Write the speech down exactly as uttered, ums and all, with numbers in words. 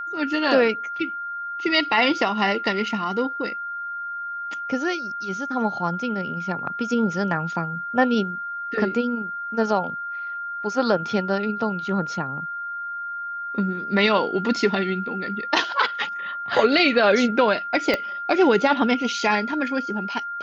我真的对，这这边白人小孩感觉啥都会。可是也是他们环境的影响嘛，毕竟你是南方，那你肯对，定那种不是冷天的运动你就很强啊。嗯，没有，我不喜欢运动，感觉好累的运动哎，而且而且我家旁边是山，他们说喜欢攀